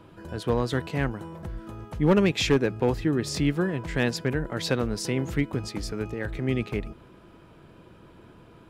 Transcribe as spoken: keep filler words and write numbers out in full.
as well as our camera. You want to make sure that both your receiver and transmitter are set on the same frequency so that they are communicating.